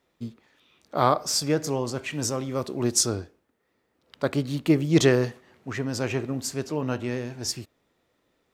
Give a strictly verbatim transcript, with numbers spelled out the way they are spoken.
a světlo začne zalívat ulice, tak i díky víře můžeme zažehnout světlo naděje ve svých